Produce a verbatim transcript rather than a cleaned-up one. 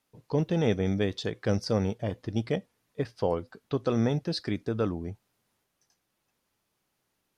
Conteneva invece canzoni etniche e folk totalmente scritte da lui.